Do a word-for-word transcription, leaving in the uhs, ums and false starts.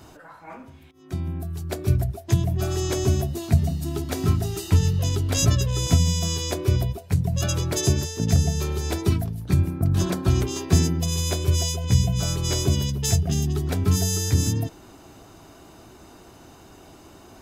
cajón.